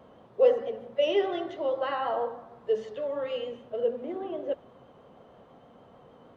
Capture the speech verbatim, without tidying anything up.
was in failing to allow the stories of the millions of